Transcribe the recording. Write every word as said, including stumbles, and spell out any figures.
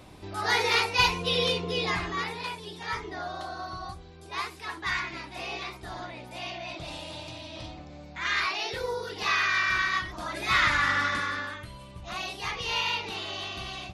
Con las Esquiliqui las van replicando las campanas de las torres de Belén. Aleluya, hola, ella viene